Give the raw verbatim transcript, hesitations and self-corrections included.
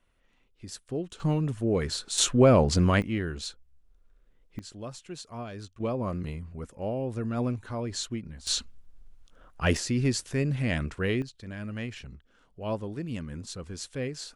His full-toned voice swells in my ears. His lustrous eyes dwell on me with all their melancholy sweetness. I see his thin hand raised in animation, while the lineaments of his face